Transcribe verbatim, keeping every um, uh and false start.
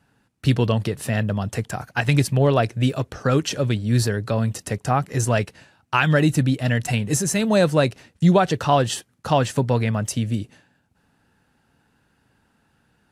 people don't get fandom on TikTok. I think it's more like the approach of a user going to TikTok is like, I'm ready to be entertained. It's the same way of like, if you watch a college college football game on T V,